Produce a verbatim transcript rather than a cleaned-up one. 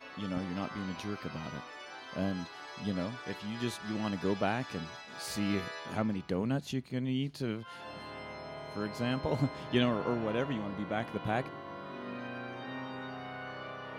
you know, you're not being a jerk about it. And, you know, if you just, you want to go back and see how many donuts you can eat, to, for example, you know, or, or whatever, you want to be back at the pack,